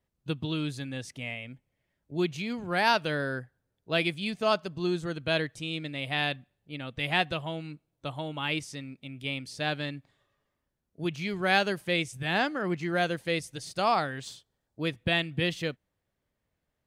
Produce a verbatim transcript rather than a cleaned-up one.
the Blues in this game. Would you rather, like, if you thought the Blues were the better team and they had, you know, they had the home the home ice in, in Game seven, would you rather face them or would you rather face the Stars with Ben Bishop?